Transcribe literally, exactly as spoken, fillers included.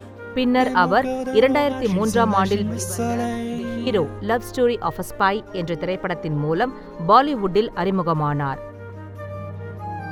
பின்னர் அவர் இரண்டாயிரத்தி மூன்றாம் ஆண்டில் வெளிவந்த the hero: love story of a spy என்ற திரைப்படத்தின் மூலம் பாலிவுட்டில் அறிமுகமானார்.